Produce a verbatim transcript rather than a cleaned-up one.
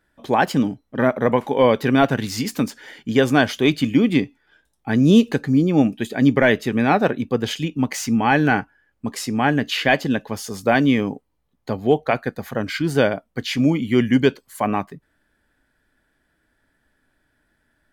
платину, Terminator Resistance, и я знаю, что эти люди, они как минимум, то есть они брали Терминатор и подошли максимально, максимально тщательно к воссозданию того, как эта франшиза, почему ее любят фанаты.